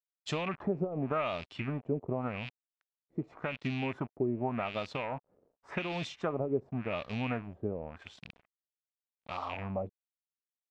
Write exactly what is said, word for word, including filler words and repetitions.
저 오늘 퇴사합니다. 기분이 좀 그러네요. 씩씩한 뒷모습 보이고 나가서 새로운 시작을 하겠습니다. 응원해 주세요. 좋습니다. 아, 오늘 말